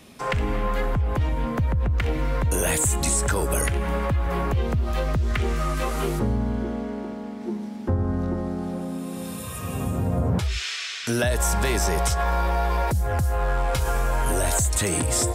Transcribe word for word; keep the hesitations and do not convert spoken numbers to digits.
Let's discover. Let's visit. Let's taste.